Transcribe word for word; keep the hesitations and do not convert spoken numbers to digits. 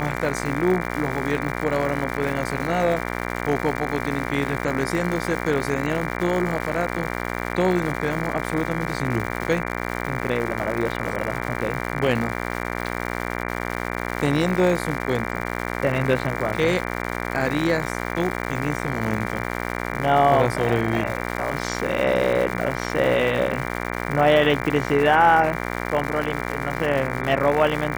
vamos a estar sin luz, los gobiernos por ahora no pueden hacer nada, poco a poco tienen que ir restableciéndose, pero se dañaron todos los aparatos, todo, y nos quedamos absolutamente sin luz, ¿ok? Increíble, maravilloso, la verdad, ok. Bueno, teniendo eso en cuenta, teniendo eso en cuenta, ¿qué harías tú en ese momento no, para sobrevivir? No sé, no sé, no hay electricidad, compro, no sé, me robo alimentos